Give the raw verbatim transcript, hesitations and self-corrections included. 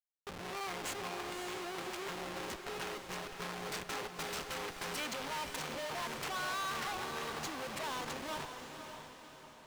Did you have to pay that fine to a guy you want?